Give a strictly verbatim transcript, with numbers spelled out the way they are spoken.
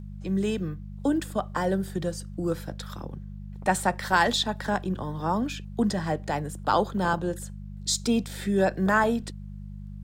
im Leben und vor allem für das Urvertrauen. Das Sakralchakra in Orange unterhalb deines Bauchnabels steht für Neid,